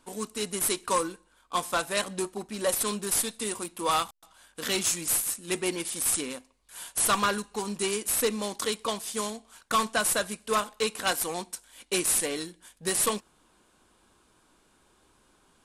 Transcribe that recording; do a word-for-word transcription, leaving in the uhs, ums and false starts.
propreté des écoles en faveur de populations de ce territoire réjouissent les bénéficiaires. Samalou Condé s'est montré confiant quant à sa victoire écrasante et celle de son